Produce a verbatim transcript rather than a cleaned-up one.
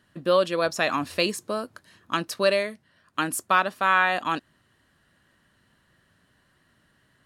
Build Your Website on Facebook, on Twitter, on Spotify, on